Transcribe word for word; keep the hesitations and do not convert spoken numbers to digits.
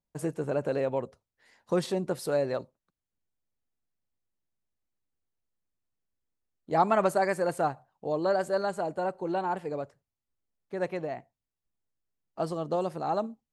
ستة تلاتة ليا برضه. خش انت في سؤال يلا. يا عم انا بسألك اسئله سهله والله، الاسئله اللي انا سالتها لك كلها انا عارف اجابتها كده كده يعني. اصغر دوله في العالم؟